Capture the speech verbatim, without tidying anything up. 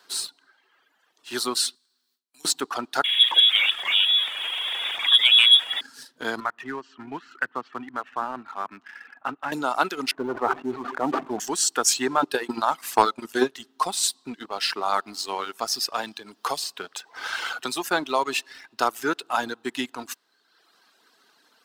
Jesus musste Kontakt. Äh, Matthäus muss etwas von ihm erfahren haben. An einer anderen Stelle sagt Jesus ganz bewusst, dass jemand, der ihm nachfolgen will, die Kosten überschlagen soll, was es einen denn kostet. Und insofern glaube ich, da wird eine Begegnung